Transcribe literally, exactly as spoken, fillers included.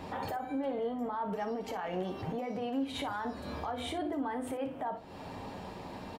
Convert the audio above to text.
तप में लीन माँ ब्रह्मचारिणी। यह देवी शांत और शुद्ध मन से तप